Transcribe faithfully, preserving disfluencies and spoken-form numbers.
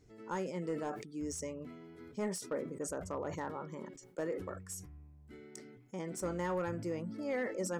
I ended up using hairspray because that's all I had on hand, but it works. And so now what I'm doing here is I'm